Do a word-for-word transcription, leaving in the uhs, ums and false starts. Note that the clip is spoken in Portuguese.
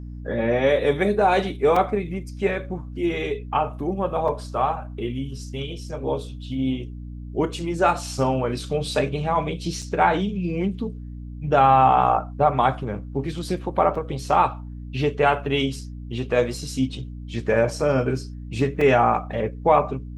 É, é verdade. Eu acredito que é porque a turma da Rockstar, eles têm esse negócio de otimização, eles conseguem realmente extrair muito da, da máquina. Porque se você for parar para pensar, G T A três, G T A Vice City, G T A San Andreas, G T A é, quatro.